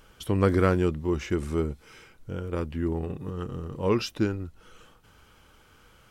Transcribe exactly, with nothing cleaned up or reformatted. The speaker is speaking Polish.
Zresztą nagranie odbyło się w Radiu Olsztyn.